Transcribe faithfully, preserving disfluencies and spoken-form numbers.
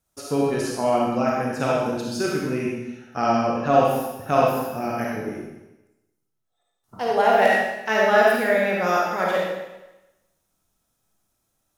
focus on Black men's health and specifically uh, health health uh, equity. I love it. I love hearing about Project